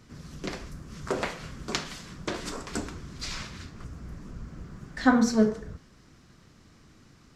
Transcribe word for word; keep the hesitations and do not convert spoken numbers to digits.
comes with